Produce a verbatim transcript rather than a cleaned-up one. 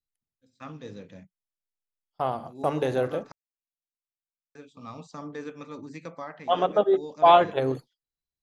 सम desert है। हाँ वो सम डेजर्ट है। मतलब था, सुना हूँ सम डेजर्ट मतलब उसी का पार्ट है हाँ क्या, मतलब मतलब एक वो अलग है? पार्ट है उस,